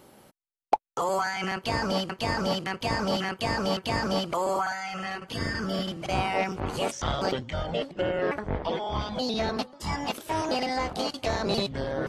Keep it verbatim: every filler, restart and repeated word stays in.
Oh, I'm a gummy, gummy, gummy, gummy, gummy. Oh, I'm a gummy bear. Yes, I'm a gummy bear. Oh, I'm a yummy, yummy, funny, lucky gummy bear.